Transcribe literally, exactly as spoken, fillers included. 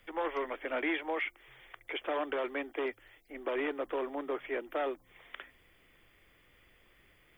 los nacionalismos que estaban realmente invadiendo a todo el mundo occidental.